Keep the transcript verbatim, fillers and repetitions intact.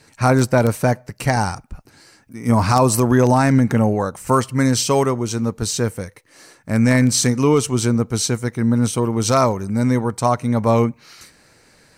How does that affect the cap? You know, how's the realignment going to work? First, Minnesota was in the Pacific, and then Saint Louis was in the Pacific and Minnesota was out. And then they were talking about